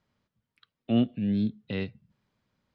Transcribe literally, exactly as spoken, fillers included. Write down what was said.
On y est.